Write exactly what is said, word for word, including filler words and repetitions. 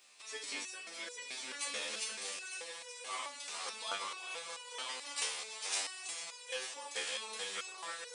sixty-seven